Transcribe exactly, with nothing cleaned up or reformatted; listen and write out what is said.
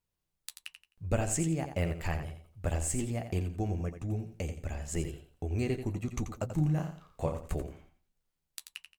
Brasilia en kanye. Brasilia en boma maduong' e Brazil. Ong'ere kod jotuk adhula kod thum.